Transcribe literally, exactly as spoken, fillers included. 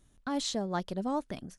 I shall like it of all things.